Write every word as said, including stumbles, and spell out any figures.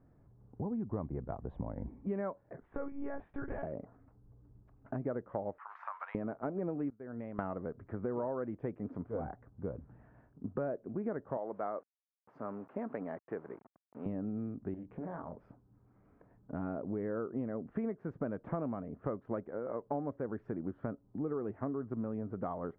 What were you grumpy about this morning? You know, so yesterday, I got a call from somebody, and I'm going to leave their name out of it because they were already taking some flack. Good. But we got a call about some camping activity in the canals, uh, where, you know, Phoenix has spent a ton of money, folks, like uh, almost every city. We've spent literally hundreds of millions of dollars